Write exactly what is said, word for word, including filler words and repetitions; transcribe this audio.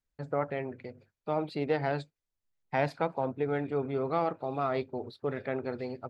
Hash dot and के, तो हम सीधे हैश हैश का कॉम्प्लीमेंट जो भी होगा और कॉमा आई को उसको रिटर्न कर देंगे। अब